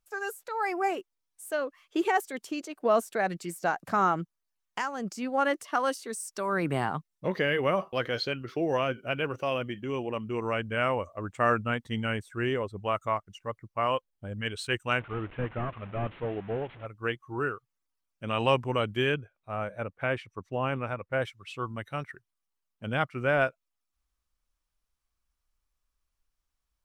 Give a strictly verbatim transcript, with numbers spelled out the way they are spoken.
for the story. Wait. So he has strategic wealth strategies dot com. Alan, do you want to tell us your story now? Okay. Well, like I said before, I, I never thought I'd be doing what I'm doing right now. I retired in nineteen ninety-three. I was a Black Hawk instructor pilot. I had made a SIG line for every takeoff and a Dodge solo bullets. I had a great career. And I loved what I did. I had a passion for flying, and I had a passion for serving my country. And after that,